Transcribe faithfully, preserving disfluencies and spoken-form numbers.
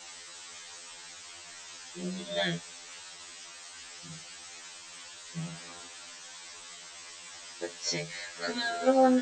Mm. 그치. 그런